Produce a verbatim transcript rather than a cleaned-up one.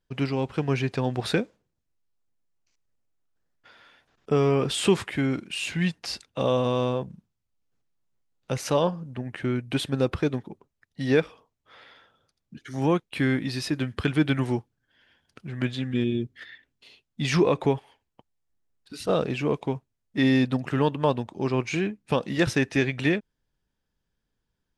Deux jours après, moi j'ai été remboursé. Euh, sauf que suite à, à ça, donc euh, deux semaines après, donc hier, je vois qu'ils essaient de me prélever de nouveau. Je me dis, mais ils jouent à quoi? C'est ça, ils jouent à quoi? Et donc le lendemain, donc aujourd'hui, enfin hier ça a été réglé.